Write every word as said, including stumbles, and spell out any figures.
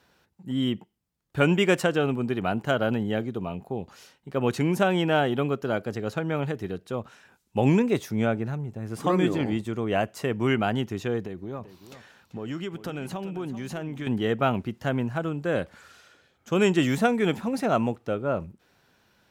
이 변비가 찾아오는 분들이 많다라는 이야기도 많고, 그러니까 뭐 증상이나 이런 것들 아까 제가 설명을 해드렸죠. 먹는 게 중요하긴 합니다. 그래서 섬유질 그럼요. 위주로 야채, 물 많이 드셔야 되고요. 뭐 육 위부터는 성분, 유산균 예방, 비타민 하루인데 저는 이제 유산균을 평생 안 먹다가